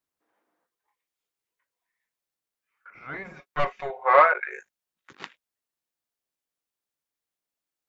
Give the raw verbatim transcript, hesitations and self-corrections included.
Жизнь в Португалии.